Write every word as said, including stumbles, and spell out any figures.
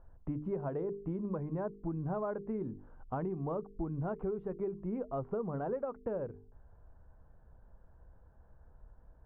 तिची हाडे तीन महिन्यात पुन्हा वाढतील आणि मग पुन्हा खेळू शकेल ती, असं म्हणाले डॉक्टर.